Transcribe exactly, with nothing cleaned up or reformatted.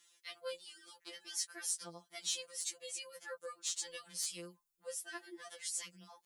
And when you looked at Miss Crystal, and she was too busy with her brooch to notice you, was that another signal?